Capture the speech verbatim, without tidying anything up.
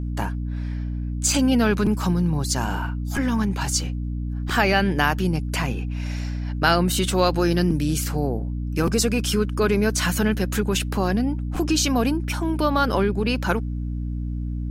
있다. 챙이 넓은 검은 모자, 헐렁한 바지, 하얀 나비 넥타이, 마음씨 좋아 보이는 미소, 여기저기 기웃거리며 자선을 베풀고 싶어하는 호기심 어린 평범한 얼굴이 바로